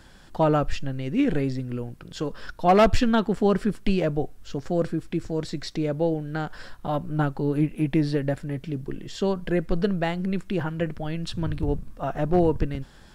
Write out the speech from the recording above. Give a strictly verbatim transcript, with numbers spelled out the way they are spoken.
Call option అనేది రైజింగ్లో ఉంటుంది. So call option నాకు four fifty above, so four fifty four sixty above ఉన్న నాకు it is definitely bullish. So రేపొద్దున bank Nifty hundred points మనకి above open అయింది